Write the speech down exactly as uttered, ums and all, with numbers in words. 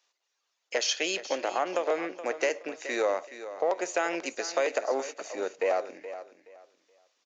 Er schrieb unter anderem Motetten für Chorgesang, die bis heute aufgeführt werden.